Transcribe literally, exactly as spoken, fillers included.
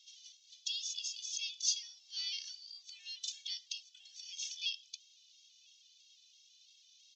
This is essential why our overall productive growth has lagged.